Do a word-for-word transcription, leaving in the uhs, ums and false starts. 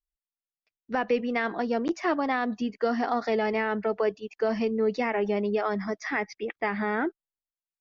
و ببینم آیا میتوانم دیدگاه عاقلانه‌ام را با دیدگاه نوگرایانه آنها تطبیق دهم.